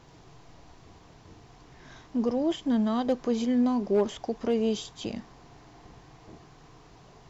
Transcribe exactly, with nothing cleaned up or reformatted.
грустно надо по зеленогорску провести